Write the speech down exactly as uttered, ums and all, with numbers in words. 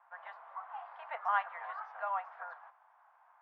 Just keep in mind you're just going for